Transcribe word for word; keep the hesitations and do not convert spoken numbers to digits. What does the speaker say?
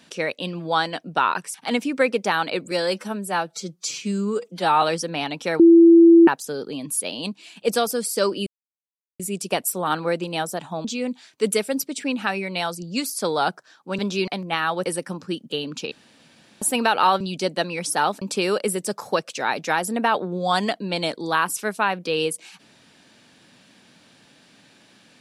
Manicure in one box. And if you break it down, it really comes out to two dollars a manicure. Absolutely insane. It's also so easy. Easy to get salon-worthy nails at home. June, the difference between how your nails used to look when in June and now is a complete game changer. The thing about all of them, you did them yourself, and two is it's a quick dry. Dries in about one minute, lasts for five days.